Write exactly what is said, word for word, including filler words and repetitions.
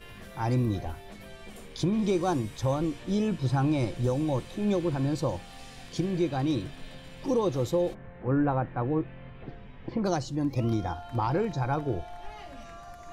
아닙니다. 김계관 전 일 부상의 영어 통역을 하면서 김계관이 끌어져서 올라갔다고 생각하시면 됩니다. 말을 잘하고